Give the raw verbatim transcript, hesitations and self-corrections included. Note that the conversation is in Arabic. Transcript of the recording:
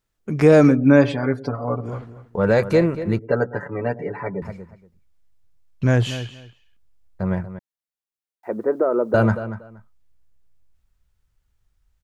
جامد، ماشي، عرفت الحوار ده. ولكن ليك ثلاث تخمينات ايه الحاجة دي. ماشي. تمام. تحب تبدأ ولا أبدأ أنا؟